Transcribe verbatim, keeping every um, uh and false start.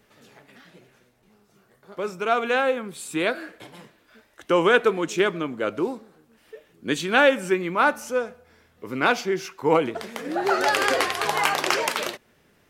Поздравляем всех, кто в этом учебном году начинает заниматься в нашей школе.